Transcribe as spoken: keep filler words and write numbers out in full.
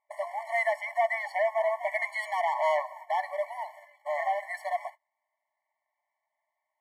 పూర్తయిన సీతాదేవి స్వయంవరం ప్రకటించి ఉన్నారా? దాని కొరకు తీసుకురమ్మా.